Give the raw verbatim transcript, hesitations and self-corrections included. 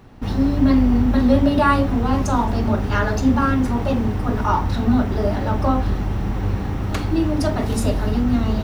พี่มันมันเลื่อนไม่ได้เพราะว่าจองไปหมดแล้วแล้วที่บ้านเขาเป็นคนออกทั้งหมดเลยแล้วก็ไม่รู้จะปฏิเสธเขายังไง